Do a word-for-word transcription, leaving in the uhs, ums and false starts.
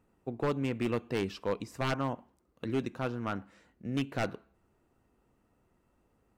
kogod mi je bilo teško i stvarno, ljudi, kažem vam, nikad